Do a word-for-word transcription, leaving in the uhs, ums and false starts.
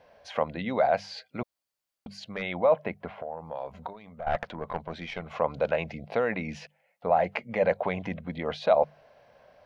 from the U S, looks may well take the form of going back to a composition from the nineteen thirties, like Get Acquainted with Yourself,